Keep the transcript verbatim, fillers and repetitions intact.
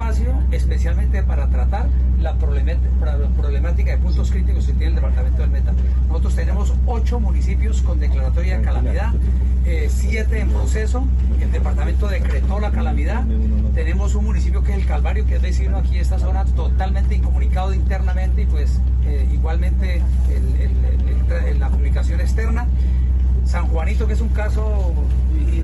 espacio especialmente para tratar la problemática de puntos críticos que tiene el departamento del Meta. Nosotros tenemos ocho municipios con declaratoria de calamidad, eh, siete en proceso. El departamento decretó la calamidad. Tenemos un municipio que es el Calvario, que es vecino aquí de esta zona, totalmente incomunicado internamente, y pues eh, igualmente el, el, el, el, la comunicación externa. San Juanito, que es un caso